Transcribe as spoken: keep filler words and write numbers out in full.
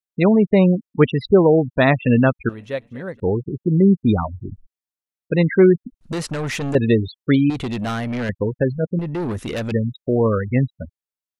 The only thing which is still old-fashioned enough to reject miracles is the new theology. But in truth, this notion that it is free to deny miracles has nothing to do with the evidence for or against them.